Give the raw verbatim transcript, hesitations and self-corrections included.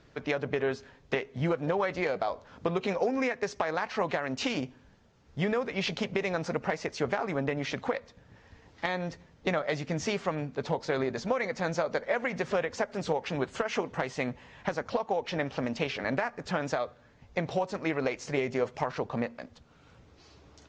with the other bidders that you have no idea about. But looking only at this bilateral guarantee, you know that you should keep bidding until the price hits your value, and then you should quit. And you know, as you can see from the talks earlier this morning, it turns out that every deferred acceptance auction with threshold pricing has a clock auction implementation. And that, it turns out, importantly relates to the idea of partial commitment.